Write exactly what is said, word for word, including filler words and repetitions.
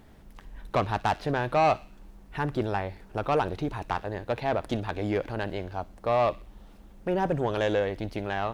ก่อนผ่าตัดใช่ไหมก็ห้ามกินอะไรแล้วก็หลังจากที่ผ่าตัดแล้วเนี่ยก็แค่แบบกินผักเยอะๆเท่านั้นเองครับก็ไม่น่าเป็นห่วงอะไรเลยจริงๆแล้ว